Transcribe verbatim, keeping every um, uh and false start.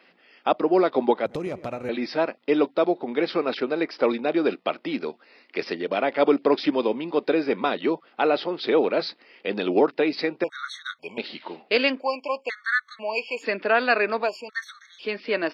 aprobó la convocatoria para realizar el octavo Congreso Nacional Extraordinario del partido, que se llevará a cabo el próximo domingo tres de mayo a las once horas en el World Trade Center de México. El encuentro tendrá como eje central la renovación de su dirigencia nacional.